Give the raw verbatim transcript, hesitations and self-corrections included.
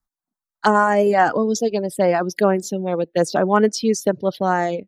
I, uh what was I gonna say? I was going somewhere with this. I wanted to use Simplify